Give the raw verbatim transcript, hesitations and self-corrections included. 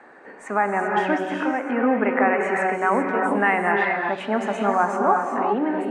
С вами Анна Шустикова и рубрика о российской науке «Знай наше». Начнем с основы основ, а именно